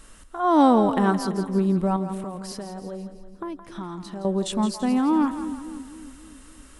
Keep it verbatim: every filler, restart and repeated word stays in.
Oh, answered the green-brown frog sadly, I can't tell which ones they are.